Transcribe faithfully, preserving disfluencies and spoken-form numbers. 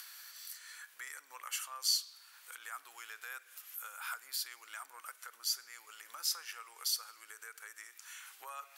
بأنه الأشخاص اللي عنده ولادات حديثة واللي عمرهم أكثر من سنة واللي ما سجلوا إسا هالولادات هيدي